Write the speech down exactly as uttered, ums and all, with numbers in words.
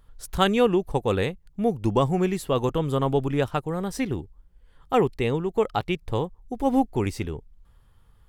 স্থানীয় লোকসকলে মোক দুবাহু মেলি স্বাগতম জনাব বুলি আশা কৰা নাছিলোঁ আৰু তেওঁলোকৰ আতিথ্য উপভোগ কৰিছিলোঁ।